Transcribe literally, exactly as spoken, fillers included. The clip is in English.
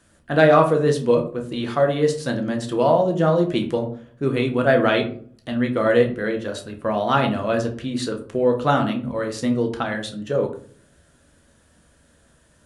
And I offer this book with the heartiest sentiments to all the jolly people who hate what I write and regard it, very justly for all I know, as a piece of poor clowning or a single tiresome joke.